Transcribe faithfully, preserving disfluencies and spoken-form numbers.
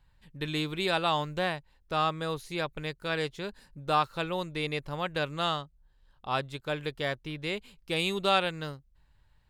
Delivery आह्‌ला औंदा ऐ तां में उस्सी अपने घरै च दाखल होन देने थमां डरना आं। अज्ज-कल डकैती दे केईं उदाहरण न।